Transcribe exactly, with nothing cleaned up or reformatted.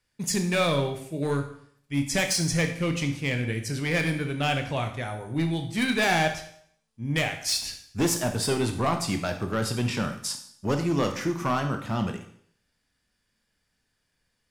to know for the Texans head coaching candidates as we head into the nine o'clock hour. We will do that next. This episode is brought to you by Progressive Insurance. Whether you love true crime or comedy,